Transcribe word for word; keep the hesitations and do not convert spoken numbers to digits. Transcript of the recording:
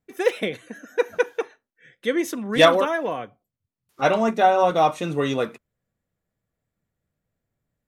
thing. Give me some real yeah, dialogue. I don't like dialogue options where you like